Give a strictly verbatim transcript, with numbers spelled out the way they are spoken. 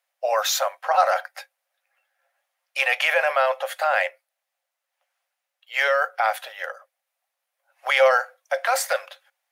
or some product in a given amount of time, year after year. We are accustomed